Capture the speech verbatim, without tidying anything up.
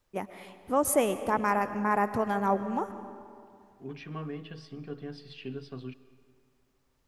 Você tá mara- maratonando alguma? Ultimamente, assim, que eu tenho assistido essas últimas.